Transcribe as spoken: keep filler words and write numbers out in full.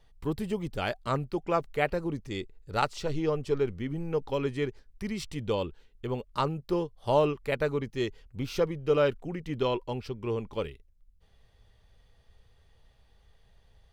প্রতিযোগিতায় আন্তঃক্লাব ক্যাটাগরিতে রাজশাহী অঞ্চলের বিভিন্ন কলেজের তিরিশটি দল এবং আন্তঃহল ক্যাটাগরিতে বিশ্ববিদ্যালয়ের কুড়িটি দল অংশগ্রহণ করে